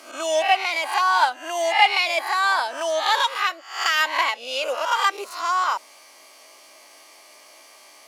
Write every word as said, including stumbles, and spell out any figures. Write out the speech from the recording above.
หนูเป็นแมเนเจอร์หนูเป็นแมเนเจอร์หนูก็ต้องทำตามแบบนี้หนูก็ต้องรับผิดชอบ